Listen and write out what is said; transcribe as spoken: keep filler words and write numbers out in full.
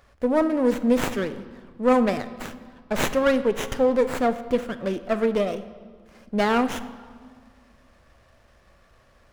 The Woman with Mystery, Romance, a story which told itself differently every day. Now